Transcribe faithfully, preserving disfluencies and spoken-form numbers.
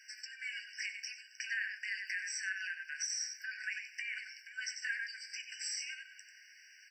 alcanzado la paz. Reitero, nuestra Constitución